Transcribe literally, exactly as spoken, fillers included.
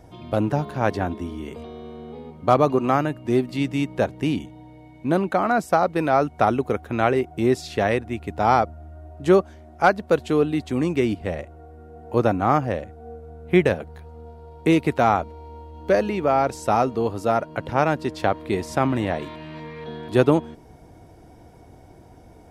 ਬੰਦਾ ਖਾ ਜਾਂਦੀ ਏ। ਬਾਬਾ ਗੁਰੂ ਨਾਨਕ ਦੇਵ ਜੀ ਦੀ ਧਰਤੀ ਨਨਕਾਣਾ ਸਾਹਿਬ ਦੇ ਨਾਲ ਤਾਲੁਕ ਰੱਖਣ ਵਾਲੇ ਇਸ ਸ਼ਾਇਰ ਦੀ ਕਿਤਾਬ ਜੋ ਅੱਜ ਪਰਚੋਲ ਲਈ ਚੁਣੀ ਗਈ ਹੈ, ਉਹਦਾ ਨਾਂ ਹੈ ਹਿੜਕ। ਇਹ ਕਿਤਾਬ ਪਹਿਲੀ ਵਾਰ ਸਾਲ ਦੋ ਹਜ਼ਾਰ ਅਠਾਰਾਂ 'ਚ ਛਪ ਕੇ ਸਾਹਮਣੇ ਆਈ, ਜਦੋਂ